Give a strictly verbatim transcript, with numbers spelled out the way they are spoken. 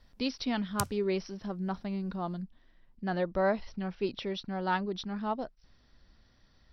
These two unhappy races have nothing in common, neither birth, nor features, nor language, nor habits.